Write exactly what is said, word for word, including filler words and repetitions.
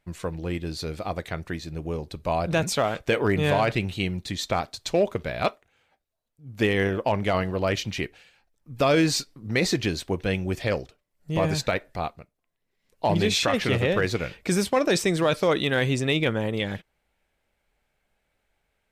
from leaders of other countries in the world to Biden. That's right. That were inviting yeah. him to start to talk about their ongoing relationship. Those messages were being withheld yeah. by the State Department on the instruction of the president. Because it's one of those things where I thought, you know, he's an egomaniac.